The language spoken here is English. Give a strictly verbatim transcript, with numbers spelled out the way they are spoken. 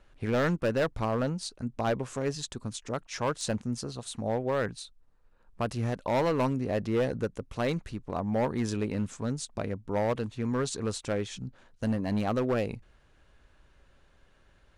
He learned by their parlance and Bible phrases to construct short sentences of small words. But he had all along the idea that the plain people are more easily influenced by a broad and humorous illustration than in any other way.